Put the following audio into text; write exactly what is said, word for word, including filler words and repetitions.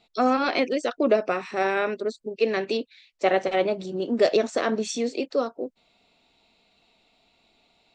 Oh, at least aku udah paham. Terus mungkin nanti cara-caranya gini. Nggak yang seambisius itu aku.